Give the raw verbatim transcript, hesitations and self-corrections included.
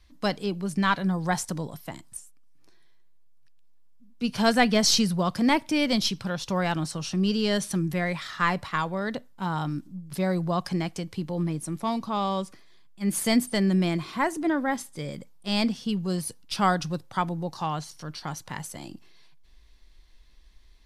but it was not an arrestable offense. Because I guess she's well connected and she put her story out on social media, some very high powered, um, very well connected people made some phone calls. And since then, the man has been arrested and he was charged with probable cause for trespassing.